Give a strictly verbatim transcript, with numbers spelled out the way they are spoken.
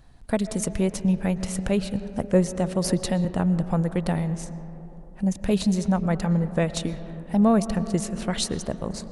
Creditors appear to me by anticipation, like those devils who turn the damned upon the gridirons. And as patience is not my dominant virtue, I am always tempted to thrash those devils.